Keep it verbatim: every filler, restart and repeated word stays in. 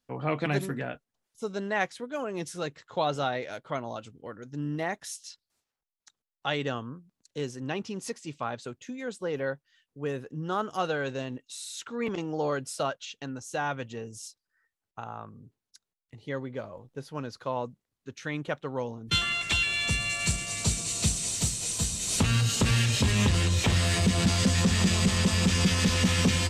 Oh, how can the, I forget? So the next, we're going into like quasi uh, chronological order. The next item is in nineteen sixty-five, so two years later, with none other than Screaming Lord Sutch and the Savages. Um, and here we go. This one is called The Train Kept A-Rollin'.